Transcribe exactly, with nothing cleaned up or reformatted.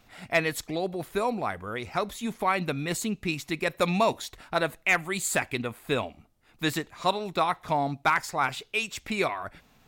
And its global film library helps you find the missing piece to get the most out of every second of film. Visit Huddle.com backslash HPR